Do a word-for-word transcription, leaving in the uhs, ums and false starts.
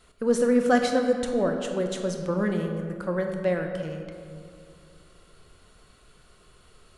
It was the reflection of the torch which was burning in the Corinth barricade.